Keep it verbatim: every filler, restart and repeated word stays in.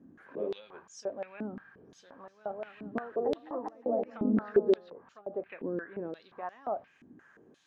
I love it. Certainly will. Certainly will. Well, well, well, well, well, well, project that we're, you know, that you've got out.